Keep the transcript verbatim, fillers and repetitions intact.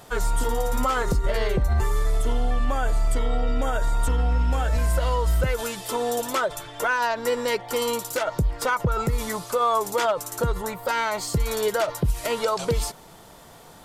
That's too much, ayy. Too much, too much, too much. These hoes say we too much. Riding in that king truck. Chopper leave you corrupt, cause we find shit up. And your bitch